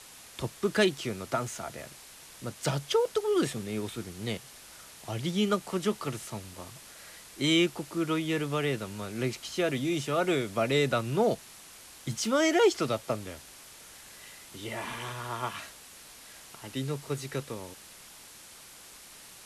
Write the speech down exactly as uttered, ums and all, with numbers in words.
トップ階級のダンサーである、まあ、座長ってことですよね。要するにね、アリーナ・コジョカルさんは英国ロイヤルバレエ団、まあ歴史ある由緒あるバレエ団の一番偉い人だったんだよ。いやー、アリのコジかと